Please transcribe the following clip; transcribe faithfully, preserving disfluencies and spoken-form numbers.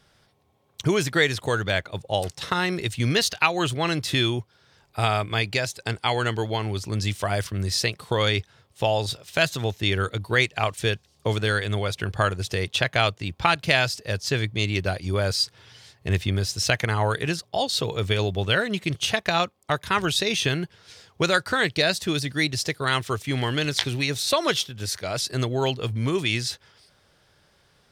Who is the greatest quarterback of all time? If you missed hours one and two, uh, my guest on hour number one was Lindsey Fry from the Saint Croix Falls Festival Theater, a great outfit over there in the western part of the state. Check out the podcast at civic media dot u s. And if you missed the second hour, it is also available there. And you can check out our conversation with our current guest, who has agreed to stick around for a few more minutes because we have so much to discuss in the world of movies.